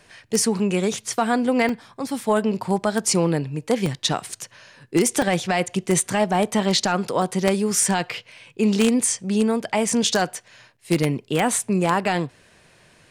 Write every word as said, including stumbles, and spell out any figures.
besuchen Gerichtsverhandlungen und verfolgen Kooperationen mit der Wirtschaft. Österreichweit gibt es drei weitere Standorte der JUSHAG in Linz, Wien und Eisenstadt. Für den ersten Jahrgang